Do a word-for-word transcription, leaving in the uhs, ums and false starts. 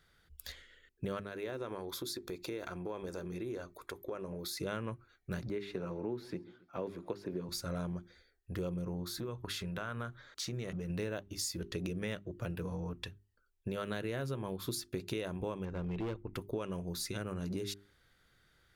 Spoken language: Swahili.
Ni wanariadha mahususi pekee ambao wamedhamiria kutokuwa na uhusiano na jeshi la Urusi au vikosi vya usalama ndio wameruhusiwa kushindana chini ya bendera isiyotegemea upande wowote. Ni wanariadha mahususi pekee ambao wamedhamiria kutokuwa na uhusiano na jeshi